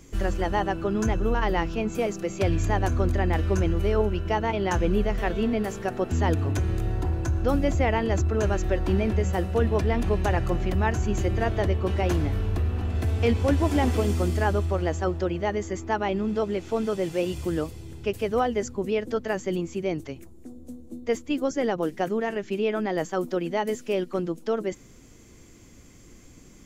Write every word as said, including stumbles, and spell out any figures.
trasladada con una grúa a la agencia especializada contra narcomenudeo ubicada en la avenida Jardín en Azcapotzalco, donde se harán las pruebas pertinentes al polvo blanco para confirmar si se trata de cocaína. El polvo blanco encontrado por las autoridades estaba en un doble fondo del vehículo, que quedó al descubierto tras el incidente. Testigos de la volcadura refirieron a las autoridades que el conductor vestía